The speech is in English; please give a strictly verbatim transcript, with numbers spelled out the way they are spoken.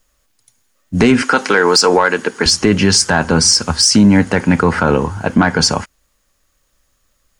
Dave Cutler was awarded the prestigious status of Senior Technical Fellow at Microsoft.